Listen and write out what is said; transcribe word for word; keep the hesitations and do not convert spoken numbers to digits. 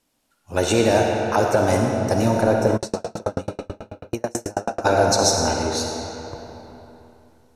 La gira, altrament, tenia un caràcter més electrònic i destinada a grans escenaris.